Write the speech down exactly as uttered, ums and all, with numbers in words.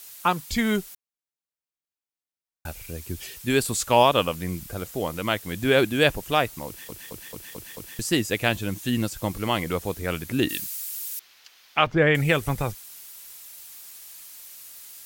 I'm too... Herregud. Du är så skadad av din telefon, det märker man. Du är, du är på flight mode. Precis, är kanske den finaste komplimangen du har fått i hela ditt liv. Att jag är en helt fantastisk...